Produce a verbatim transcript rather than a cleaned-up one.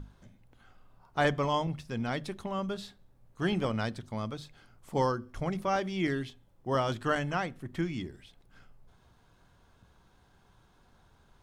I have belonged to the Knights of Columbus, Greenville Knights of Columbus, for twenty-five years, where I was Grand Knight for two years.